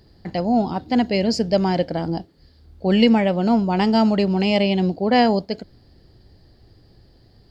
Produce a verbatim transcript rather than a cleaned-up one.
காட்டவும் அத்தனை பேரும் சித்தமாக இருக்கிறாங்க. கொல்லிமழவனும் வணங்காமுடி முனையரையனும் கூட ஒத்துக்க